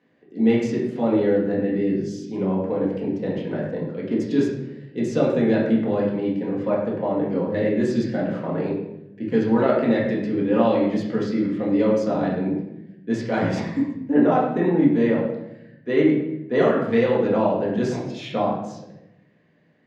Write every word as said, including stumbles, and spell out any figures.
it makes it funnier than it is, you know, a point of contention, I think. Like, it's just, it's something that people like me can reflect upon and go, hey, this is kind of funny, because we're not connected to it at all. You just perceive it from the outside, and this guy's, they're not thinly veiled. They, they aren't veiled at all. They're just shots.